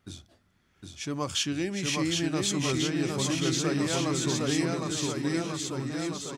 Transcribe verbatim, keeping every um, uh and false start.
שמכשירים אישיים מן הסוג הזה יכולים לסייע לסובלים